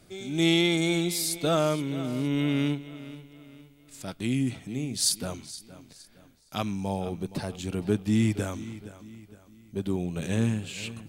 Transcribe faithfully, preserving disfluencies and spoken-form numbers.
نیستم، فقیه نیستم، اما به تجربه دیدم بدون عشق